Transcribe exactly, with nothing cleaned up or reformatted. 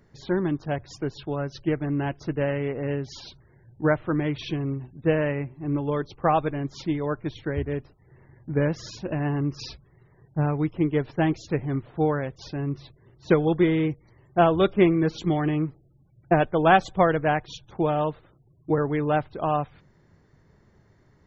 sermon text this was, given that today is Reformation Day. In the Lord's providence, He orchestrated this, and uh, we can give thanks to Him for it. And so we'll be uh, looking this morning at the last part of Acts twelve, where we left off